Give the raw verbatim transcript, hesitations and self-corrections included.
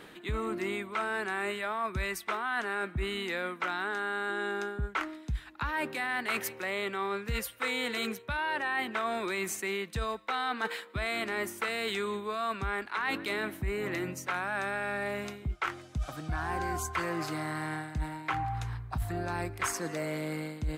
You're the one I always wanna be around. I can't explain all these feelings, but I know it's dopamine. When I say you were mine, I can feel inside. Of a night is still young, I feel like yesterday.